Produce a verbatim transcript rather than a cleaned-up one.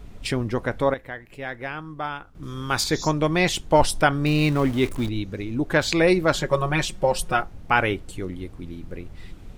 c'è un giocatore che ha gamba, ma secondo me sposta meno gli equilibri. Lucas Leiva secondo me sposta parecchio gli equilibri.